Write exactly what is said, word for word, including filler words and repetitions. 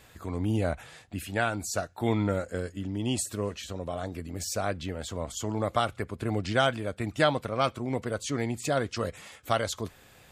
economia, di finanza con eh, il ministro. Ci sono valanghe di messaggi, ma insomma solo una parte potremo girarli. La tentiamo, tra l'altro un'operazione iniziale, cioè fare ascoltare